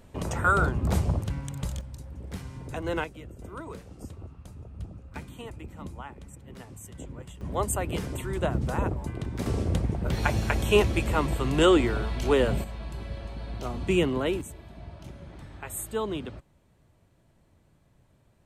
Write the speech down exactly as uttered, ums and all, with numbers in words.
turn and then I get through it, I can't become lax in that situation. Once I get through that battle, I, I can't become familiar with uh, being lazy. I still need to